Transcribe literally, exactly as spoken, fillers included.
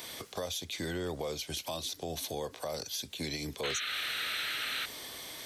The prosecutor was responsible for prosecuting both